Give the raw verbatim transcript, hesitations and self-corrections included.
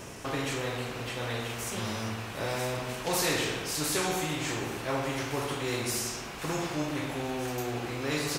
Antigamente. Sim. Uh, ou seja, se o seu vídeo é um vídeo português para o público inglês, você